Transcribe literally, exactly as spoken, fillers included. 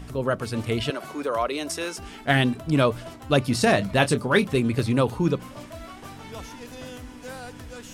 representation of who their audience is. And, you know, like you said, that's a great thing because you know who the